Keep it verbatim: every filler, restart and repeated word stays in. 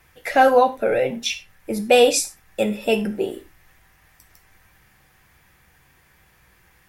Cooperage is based in Higbee.